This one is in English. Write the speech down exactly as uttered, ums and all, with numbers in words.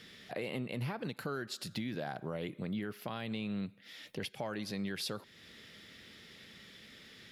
And, and having the courage to do that, right? When you're finding there's parties in your circle